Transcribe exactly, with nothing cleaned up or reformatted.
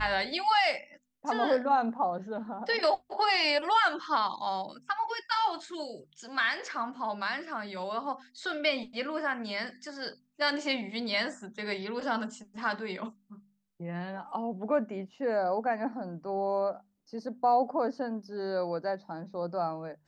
的，因为他们会乱跑是吗？队友会乱跑，他们会到处满场跑、满场游，然后顺便一路上碾，就是让那些鱼碾死这个一路上的其他队友。天呐哦，不过的确，我感觉很多，其实包括甚至我在传说段位，